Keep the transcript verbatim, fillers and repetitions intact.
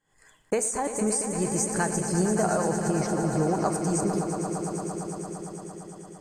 Deshalb müssen wir die Strategien der Europäischen Union auf diesem Gebiet